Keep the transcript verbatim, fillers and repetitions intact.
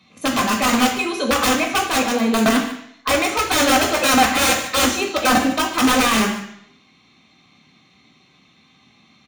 สถานการณ์นี้ที่รู้สึกว่าไอ้ไม่เข้าใจอะไรเลยนะไอ้ไม่เข้าใจเลยว่าตัวเองอาชีพตัวเองคือต้องทำอะไร